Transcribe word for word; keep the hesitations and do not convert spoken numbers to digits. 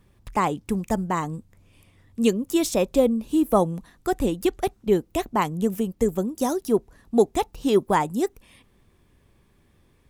tại trung tâm bạn. Những chia sẻ trên hy vọng có thể giúp ích được các bạn nhân viên tư vấn giáo dục một cách hiệu quả nhất